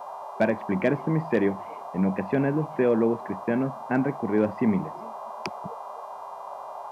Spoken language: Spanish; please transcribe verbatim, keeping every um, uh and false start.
Para explicar este misterio, en ocasiones los teólogos cristianos han recurrido a símiles.